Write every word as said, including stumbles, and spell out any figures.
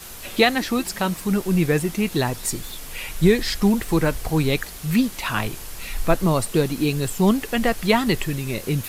Jana Schulz kam von der Universität Leipzig. Je stund vor das Projekt Vitae, was man aus der die irgende Sund und der Bjarnetünninge in